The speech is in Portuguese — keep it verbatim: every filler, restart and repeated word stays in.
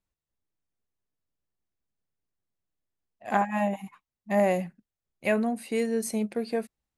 Ai, é. Eu não fiz assim porque eu